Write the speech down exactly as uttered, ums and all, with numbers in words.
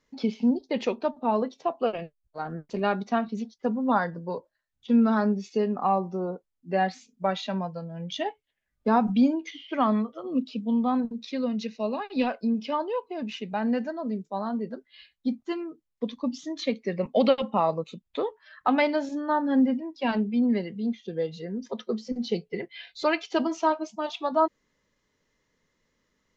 Kesinlikle çok da pahalı kitaplar öneriyorlar. Mesela bir tane fizik kitabı vardı bu. Tüm mühendislerin aldığı ders başlamadan önce. Ya bin küsür anladın mı ki bundan iki yıl önce falan ya imkanı yok ya bir şey. Ben neden alayım falan dedim. Gittim fotokopisini çektirdim. O da pahalı tuttu. Ama en azından hani dedim ki yani bin veri, bin küsür vereceğim. Fotokopisini çektireyim. Sonra kitabın sayfasını açmadan